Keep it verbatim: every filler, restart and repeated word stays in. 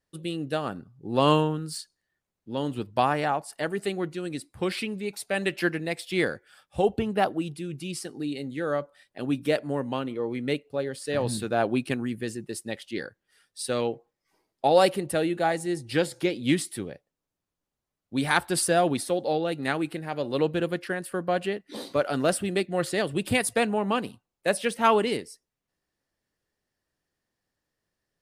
being done. Loans, loans with buyouts. Everything we're doing is pushing the expenditure to next year, hoping that we do decently in Europe and we get more money or we make player sales mm-hmm. so that we can revisit this next year. So all I can tell you guys is just get used to it. We have to sell. We sold Oleg. Now we can have a little bit of a transfer budget. But unless we make more sales, we can't spend more money. That's just how it is.